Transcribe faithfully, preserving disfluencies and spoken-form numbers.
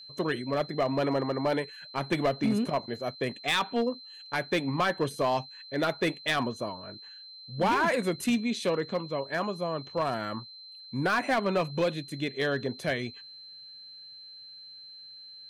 three. When I think about money, money, money, money, I think about these mm-hmm. companies. I think Apple, I think Microsoft, and I think Amazon. Why mm-hmm. is a T V show that comes on Amazon Prime not have enough budget to get Eric and Tay